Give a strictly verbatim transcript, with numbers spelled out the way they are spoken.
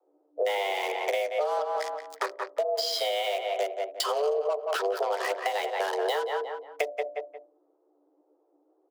네, 그리고 혹시 전국 방송을 할 때가 있거든요.